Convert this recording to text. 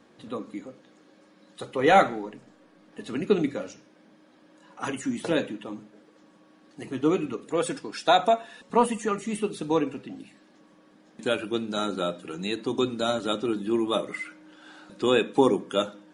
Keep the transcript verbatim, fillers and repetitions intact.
ti Don Kihot. Zato ja govorim, ne treba niko da mi kaže, ali ću istrajati u tome. Nek me dovedu do prosječkog štapa, prosit ću, ali ću isto da se borim protiv njih. Traže godinu dana zatvora. Nije to godinu dana zatvora za Đuru Varoša. To je poruka